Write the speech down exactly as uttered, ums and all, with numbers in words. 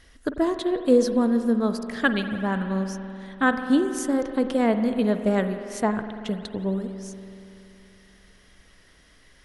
The badger is one of the most cunning of animals, and he said again in a very sad, gentle voice,